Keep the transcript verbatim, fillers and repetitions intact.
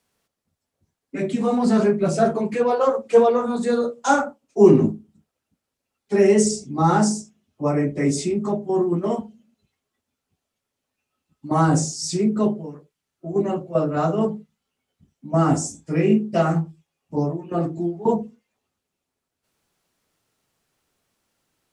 Y aquí vamos a reemplazar con qué valor. ¿Qué valor nos dio A? uno. tres más cuarenta y cinco por uno más cinco por uno al cuadrado más treinta por uno al cubo